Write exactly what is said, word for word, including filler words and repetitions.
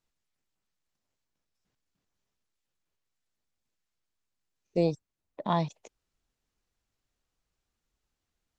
Sí. Ay,